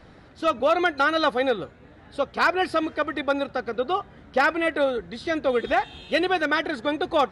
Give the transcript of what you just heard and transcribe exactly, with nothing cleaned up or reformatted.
So government ನಾನಲ್ಲ final. So cabinet sub committee ಬಂದಿರತಕ್ಕಂಥದ್ದು, cabinet decision ತಗೊಂಡಿದೆ. Anyway the matter is going to court.